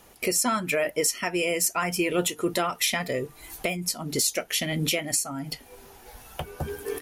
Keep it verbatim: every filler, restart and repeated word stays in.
Cassandra is Javier's ideological dark shadow, bent on destruction and genocide.